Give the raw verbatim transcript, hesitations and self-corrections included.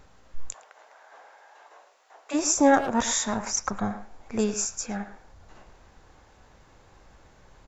песня варшавского листья.